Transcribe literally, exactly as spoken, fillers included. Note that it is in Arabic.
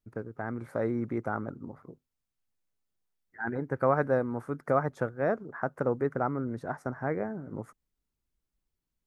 انت تتعامل في اي بيئة عمل المفروض. يعني انت كواحد المفروض كواحد شغال، حتى لو بيئة العمل مش احسن حاجة، المفروض